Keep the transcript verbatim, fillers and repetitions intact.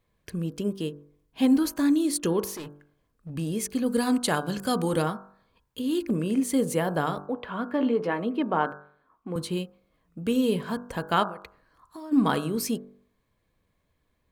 तो मीटिंग के हिंदुस्तानी स्टोर से बीस किलोग्राम चावल का बोरा एक मील से ज्यादा उठा कर ले जाने के बाद मुझे बेहद थकावट और मायूसी